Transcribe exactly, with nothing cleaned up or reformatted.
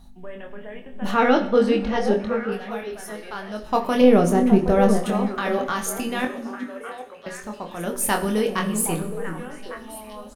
ভাৰত অযোধ্যা যুদ্ধ শেষ হোৱাৰ পিছত পাণ্ডৱসকলে ৰজা ধৃতৰাষ্ট্ৰ আৰু আষ্টিনাৰ সমাদৰেৰে জ্যেষ্ঠসকলক চাবলৈ আহিছিল।